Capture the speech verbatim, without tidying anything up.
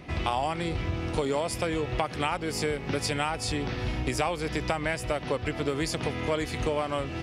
a oni koji ostaju pak nadaju se da će naći i zauzeti ta mesta koja pripadaju visoko kvalifikovanoj